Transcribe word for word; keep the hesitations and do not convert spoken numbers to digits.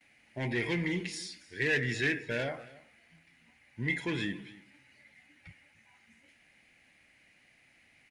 En des remixes réalisés par Microzip.